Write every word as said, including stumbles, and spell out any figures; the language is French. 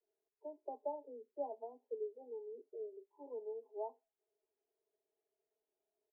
Constantin réussit à vaincre les ennemis et il est couronné roi